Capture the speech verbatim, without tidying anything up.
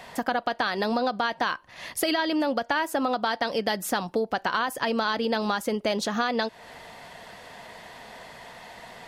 sa karapatan ng mga bata. Sa ilalim ng batas, sa mga batang edad sampu pataas ay maaari nang masentensyahan ng